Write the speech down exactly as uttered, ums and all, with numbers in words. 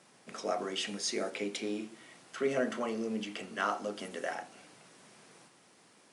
in collaboration with C R K T. three hundred twenty lumens, you cannot look into that.